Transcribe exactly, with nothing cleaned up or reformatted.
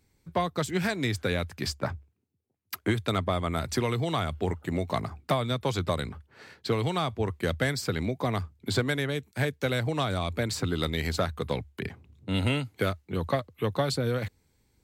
Palkkas yhden niistä jätkistä yhtenä päivänä, että sillä oli hunajapurkki mukana. Tämä on ihan tosi tarina. Sillä oli hunajapurkki ja pensseli mukana, niin se meni heittelee hunajaa pensselillä niihin sähkötolppiin. Mm-hmm. Ja joka, jokaiseen jo ehkä